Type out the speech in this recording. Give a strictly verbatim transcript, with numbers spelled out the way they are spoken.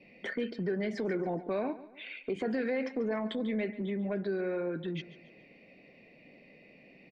Très qui donnait sur le Grand Port. Et ça devait être aux alentours du, mai- du mois de, de